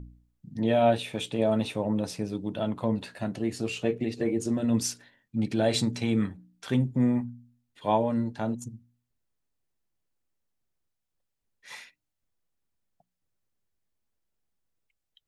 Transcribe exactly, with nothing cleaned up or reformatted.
Ja, ich verstehe auch nicht, warum das hier so gut ankommt. Country ist so schrecklich, da geht es immer nur ums, um die gleichen Themen. Trinken, Frauen, tanzen.